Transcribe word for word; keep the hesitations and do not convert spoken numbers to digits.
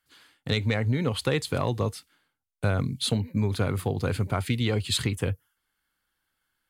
En ik merk nu nog steeds wel dat um, soms moeten wij bijvoorbeeld even een paar video's schieten.